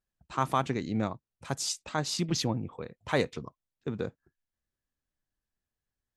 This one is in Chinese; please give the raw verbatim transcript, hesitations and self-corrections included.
他发这个 email， 他他希不希望你回，他也知道，对不对？